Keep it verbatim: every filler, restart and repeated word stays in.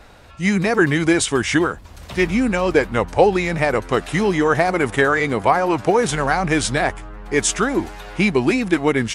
You never knew this for sure. Did you know that Napoleon had a peculiar habit of carrying a vial of poison around his neck? It's true. He believed it would ensure